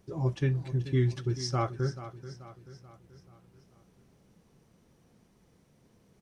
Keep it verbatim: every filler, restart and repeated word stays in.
is often confused with soccer.